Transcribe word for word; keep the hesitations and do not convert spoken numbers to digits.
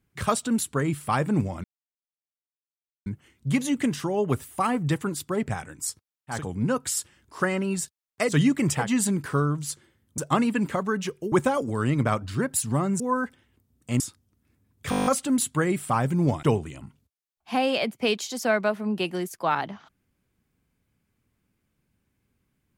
Custom Spray five in one gives you control with five different spray patterns. Tackle nooks, crannies, edges, so you can tackle edges and curves, uneven coverage without worrying about drips, runs, or and Custom Spray five in one. Oleum. Hey, it's Paige DeSorbo from Giggly Squad.